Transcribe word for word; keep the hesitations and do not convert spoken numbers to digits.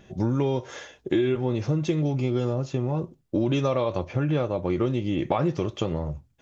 물론 일본이 선진국이긴 하지만 우리나라가 더 편리하다 뭐 이런 얘기 많이 들었잖아.